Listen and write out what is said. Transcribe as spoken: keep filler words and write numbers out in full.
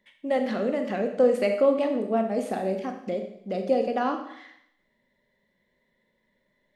Nên thử, nên thử, tôi sẽ cố gắng vượt qua nỗi sợ để thách để để chơi cái đó.